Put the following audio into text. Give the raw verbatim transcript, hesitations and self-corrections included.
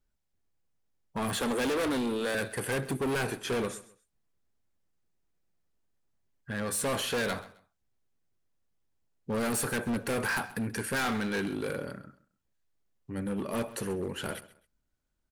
وعشان غالبا الكافيهات دي كلها هتتشال اصلا. هيوسعوا الشارع. وهي اصلا كانت متاخدة حق انتفاع من ال من القطر ومش عارف.